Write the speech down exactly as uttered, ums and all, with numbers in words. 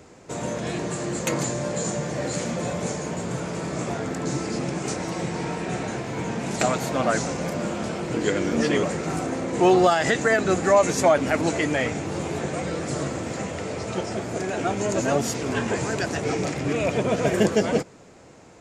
No, it's not open. We'll go anyway, we'll uh, head round to the driver's side and have a look in there. An L still in there.